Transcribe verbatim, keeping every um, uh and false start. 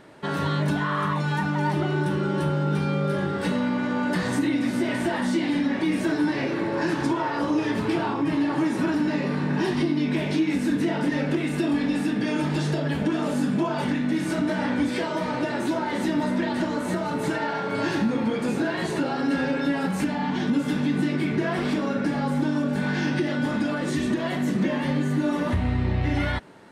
Среди всех сообщений написанных твоя улыбка у меня в избранных. И никакие судебные приставы не заберут то, что мне было судьбой приписано. Пусть холодная злая зима спрятала солнце, но будто знаешь, что оно вернется. Наступит день, когда холода уснут, я буду очень ждать тебя весну.